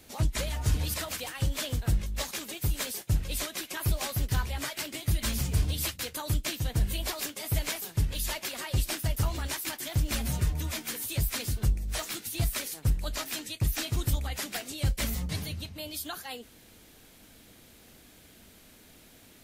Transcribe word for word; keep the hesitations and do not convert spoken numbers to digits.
Und wer? Ich kauf dir einen Ring, doch du willst ihn nicht. Ich hol Picasso aus dem Grab, er malt ein Bild für dich. Ich schick dir tausend Briefe, zehntausend S M S. Ich schreib dir, hi, ich bin's dein Traum, Mann, lass mal treffen jetzt. Du interessierst mich, doch du zierst dich. Und trotzdem geht es mir gut, sobald du bei mir bist. Bitte gib mir nicht noch ein